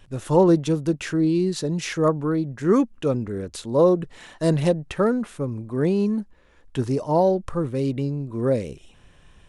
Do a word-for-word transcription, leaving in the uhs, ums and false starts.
The foliage of the trees and shrubbery drooped under its load and had turned from green to the all-pervading gray.